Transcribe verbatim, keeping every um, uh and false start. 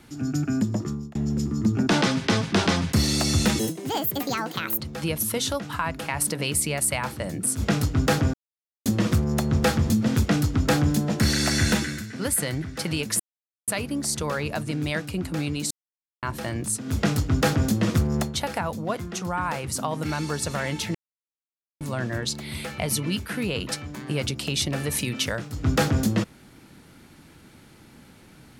This is the Owlcast, the official podcast of A C S Athens. Listen to the exciting story of the American community in Athens. Check out what drives all the members of our international learners as we create the education of the future.